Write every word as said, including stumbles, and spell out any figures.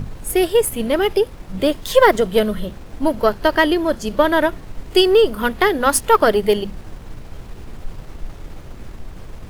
ସେହି ସିନେମାଟି ଦେଖିବା ଯୋଗ୍ୟ ନୁହେଁ। ମୁଁ ଗତକାଲି ମୋ ଜୀବନର ତିନି ଘଣ୍ଟା ନଷ୍ଟ କରିଦେଲି।